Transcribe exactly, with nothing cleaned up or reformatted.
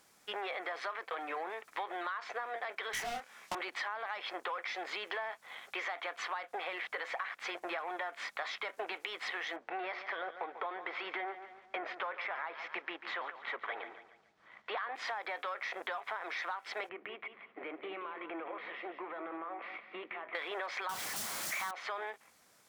In der Sowjetunion wurden Maßnahmen ergriffen, um die zahlreichen deutschen Siedler, die seit der zweiten Hälfte des achtzehnten Jahrhunderts das Steppengebiet zwischen Dniester und Don besiedeln, ins Deutsche Reichsgebiet zurückzubringen. Die Anzahl der deutschen Dörfer im Schwarzmeergebiet, in den ehemaligen russischen Gouvernements Jekaterinoslaw, Cherson,